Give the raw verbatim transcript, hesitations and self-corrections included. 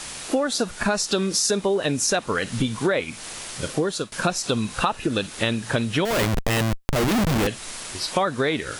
Force of custom, simple and separate, be great. The force of custom, copulate and conjoined and collegiate is far greater.